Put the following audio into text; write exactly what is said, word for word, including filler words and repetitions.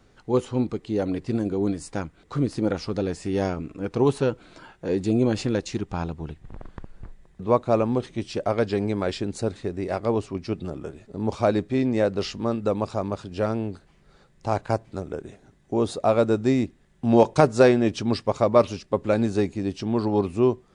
اوس هم پکې امنیتي ننګونې شته، کومې سیمې راښودلی سي یا تر اوسه جنګي ماشین لا چیرې فعاله بولئ؟ دوه کاله مخکې چې هغه جنګي ماشین څرخېدی هغه اوس وجود نه لري. مخالفین یا دشمن د مخامخ جنګ طاقت نه لري. اوس هغه د دې موقت ځای نه چې موږ په خبر شو چې په پلاني ځای کې دی چې موږ ورځو